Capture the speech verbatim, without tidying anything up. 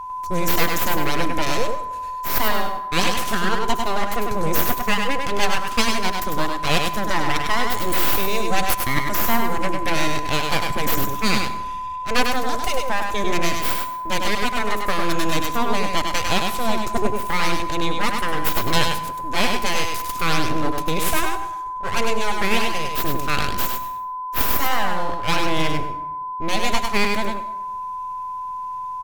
police officer Robert Bay. So I called the Fullerton Police Department and they were kind enough to look back through their records and see which officer would have been at that place in time. And after looking for a few minutes, they got back on the phone and then they told me that they actually couldn't find any records that matched that date, time, and location, or any nearby dates and times. So, I mean, maybe the cop